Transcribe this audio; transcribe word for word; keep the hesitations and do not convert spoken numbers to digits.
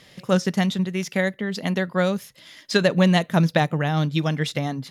close attention to these characters and their growth so that when that comes back around, you understand